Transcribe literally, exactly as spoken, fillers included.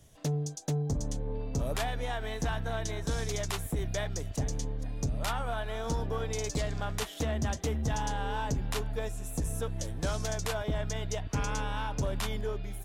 Oh baby, I'm in Saturday, so the M C baby. I'm running home, bonnie again, my mission at the time. The focus is so, no, my boy, I made the ah, body no be.